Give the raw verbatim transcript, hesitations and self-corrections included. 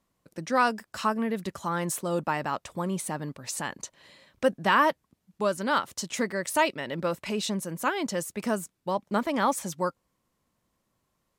The drug, cognitive decline slowed by about twenty-seven percent. But that was enough to trigger excitement in both patients and scientists because, well, nothing else has worked.